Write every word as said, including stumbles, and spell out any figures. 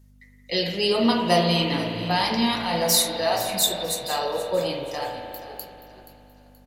El río Magdalena baña a la ciudad en su costado oriental.